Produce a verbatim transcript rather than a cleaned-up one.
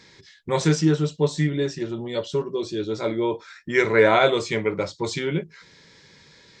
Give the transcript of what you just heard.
No sé si eso es posible, si eso es muy absurdo, si eso es algo irreal o si en verdad es posible,